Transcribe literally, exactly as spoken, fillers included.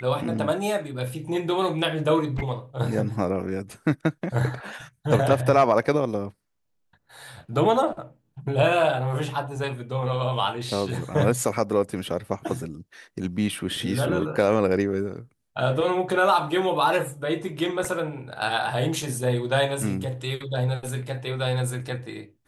لو احنا مم. تمانية بيبقى في اتنين دومينو، بنعمل دوري الدومنة. يا نهار ابيض. طب بتعرف تلعب على كده ولا؟ دومنة. لا انا مفيش حد زي في الدومنة بقى، معلش. بتهزر، انا لسه لحد دلوقتي مش عارف احفظ ال... البيش لا والشيش لا لا، والكلام الغريب ده. انا دومنة ممكن العب جيم وابقى عارف بقية الجيم مثلا آه، هيمشي ازاي، وده هينزل امم. كارت ايه، وده هينزل كارت ايه، وده هينزل كارت ايه.